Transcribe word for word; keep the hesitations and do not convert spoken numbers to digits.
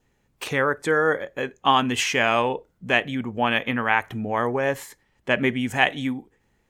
character on the show that you'd want to interact more with, that maybe you've had you